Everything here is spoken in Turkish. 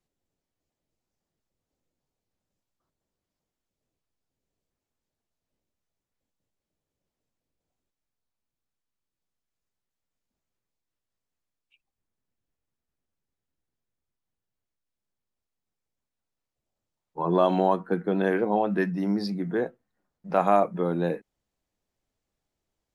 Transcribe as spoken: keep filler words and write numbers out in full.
Vallahi muhakkak öneririm ama dediğimiz gibi daha böyle